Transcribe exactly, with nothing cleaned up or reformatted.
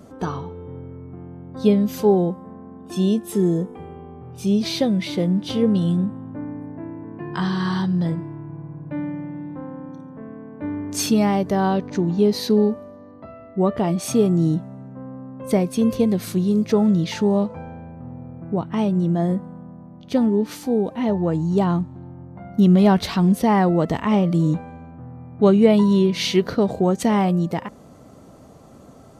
道：因父及子及圣神之名，阿们。亲爱的主耶稣，我感谢你，在今天的福音中你说，我爱你们，正如父爱我一样，你们要常在我的爱里，我愿意时刻活在你的爱